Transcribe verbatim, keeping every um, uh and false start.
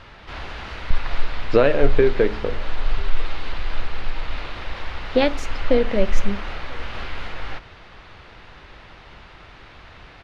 Sei ein Filmtexter. Jetzt Filmtexten.